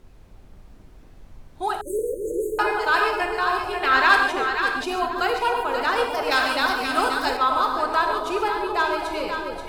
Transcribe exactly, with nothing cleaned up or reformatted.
હું કાર્યકર્તાઓથી નારાજ છું, જેઓ કંઈ પણ ફળદાયી કર્યા વિના વિરોધ કરવામાં પોતાનું જીવન વિતાવે છે.